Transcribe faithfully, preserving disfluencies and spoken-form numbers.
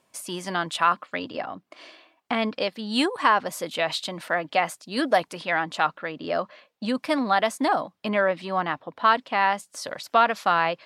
Season on Chalk Radio. And if you have a suggestion for a guest you'd like to hear on Chalk Radio, you can let us know in a review on Apple Podcasts or Spotify,